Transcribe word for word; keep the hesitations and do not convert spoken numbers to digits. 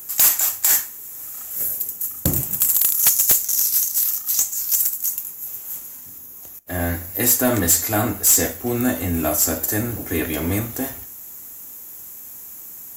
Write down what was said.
Esta mezcla se pone en la sartén previamente.